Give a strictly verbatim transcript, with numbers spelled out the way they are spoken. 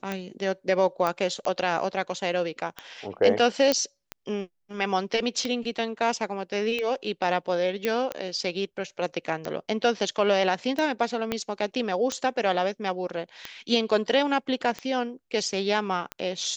ay, de, de Bocua, que es otra, otra cosa aeróbica. Ok. Entonces mm, me monté mi chiringuito en casa, como te digo, y para poder yo eh, seguir pues, practicándolo. Entonces, con lo de la cinta me pasa lo mismo que a ti, me gusta, pero a la vez me aburre. Y encontré una aplicación que se llama eh,